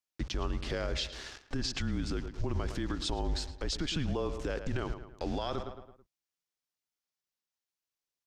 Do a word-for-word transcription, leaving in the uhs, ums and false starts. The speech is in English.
Johnny Cash. This, Drew, is a, one of my favorite songs. I especially love that, you know, a lot of